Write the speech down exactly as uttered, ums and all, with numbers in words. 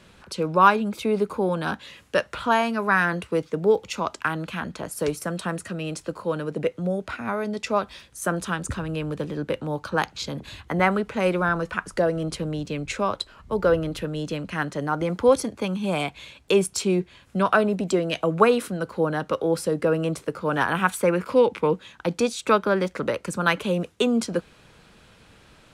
to riding through the corner, but playing around with the walk, trot and canter. So sometimes coming into the corner with a bit more power in the trot, sometimes coming in with a little bit more collection. And then we played around with perhaps going into a medium trot or going into a medium canter. Now the important thing here is to not only be doing it away from the corner, but also going into the corner. And I have to say with Corporal, I did struggle a little bit because when I came into the